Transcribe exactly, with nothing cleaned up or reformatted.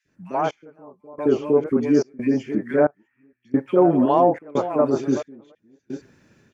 basta a pessoa podia se identificar de tão mal que ela estava se sentindo.